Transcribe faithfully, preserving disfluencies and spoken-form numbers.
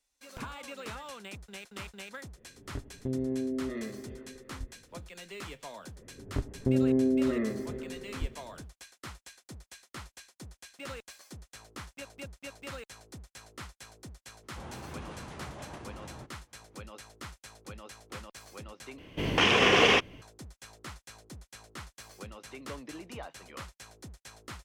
Hi, diddly ho, na na na neighbor. What can I do you for? Diddly, diddly, what can I do you for? Diddly, dip, dip, dip, diddly. Buenos, buenos, buenos, buenos, buenos ding. Buenos ding dong diddly dia, señor.